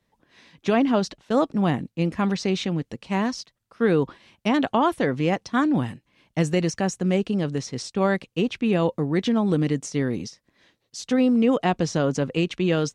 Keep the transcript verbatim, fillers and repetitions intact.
Join host Philip Nguyen in conversation with the cast, crew, and author Viet Thanh Nguyen as they discuss the making of this historic H B O original limited series. Stream new episodes of H B O's